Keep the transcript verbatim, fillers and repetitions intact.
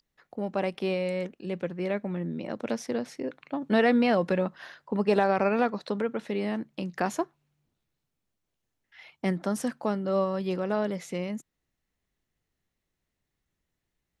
como para que le perdiera como el miedo, por así decirlo. No era el miedo, pero como que le agarrara la costumbre preferida en casa. Entonces, cuando llegó la adolescencia,